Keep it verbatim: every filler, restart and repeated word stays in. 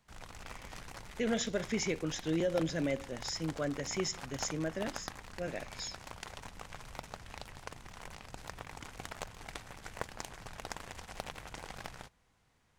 Té una superfície construïda d'onze metres, cinquanta-sis decímetres quadrats.